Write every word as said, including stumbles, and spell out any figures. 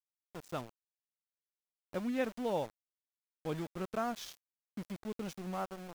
A mulher de Ló olhou para trás e ficou transformada numa